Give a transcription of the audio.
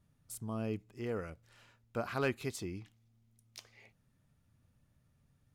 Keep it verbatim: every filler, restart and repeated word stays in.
It's my era. But Hello Kitty...